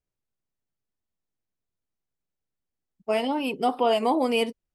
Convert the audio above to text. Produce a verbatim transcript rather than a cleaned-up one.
Bueno, y nos podemos unir